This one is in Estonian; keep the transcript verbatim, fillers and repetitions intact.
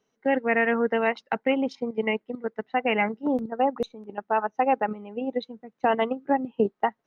Kõrgvererõhutõvest aprillis sündinuid kimbutab sageli angiin, novembris sündinud põevad sagedamini viirusinfektsioone ning bronhiite.